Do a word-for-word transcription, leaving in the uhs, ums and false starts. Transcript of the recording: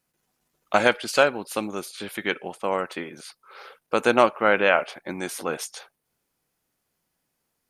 I have disabled some of the certificate authorities, but they're not greyed out in this list.